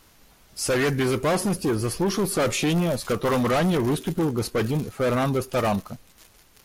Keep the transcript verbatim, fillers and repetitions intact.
Совет Безопасности заслушал сообщение, с которым ранее выступил господин Фернандес Таранка.